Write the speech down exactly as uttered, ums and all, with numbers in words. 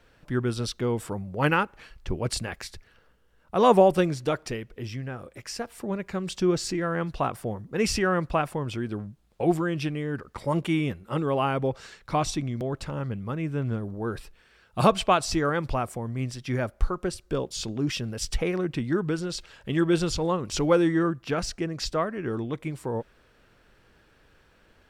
Your business go from why not to what's next. I love all things duct tape, as you know, except for when it comes to a C R M platform. Many C R M platforms are either over-engineered or clunky and unreliable, costing you more time and money than they're worth. A HubSpot C R M platform means that you have purpose-built solution that's tailored to your business and your business alone. So whether you're just getting started or looking for